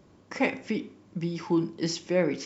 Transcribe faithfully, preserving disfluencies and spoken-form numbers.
Crayfish Beehoon is very